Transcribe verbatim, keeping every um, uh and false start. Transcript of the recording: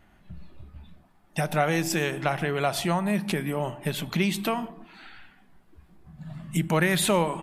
Y a través de las revelaciones que dio Jesucristo. Y por eso